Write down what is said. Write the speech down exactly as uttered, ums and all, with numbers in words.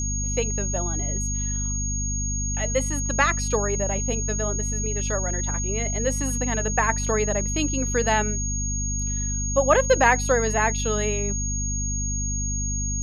think the villain is. Uh, this is the backstory that I think the villain, this is me, the showrunner, talking, and this is the kind of the backstory that I'm thinking for them. But what if the backstory was actually